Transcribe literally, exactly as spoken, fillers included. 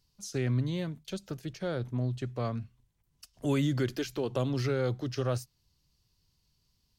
мне часто отвечают, мол, типа, ой, Игорь, ты что, там уже кучу раз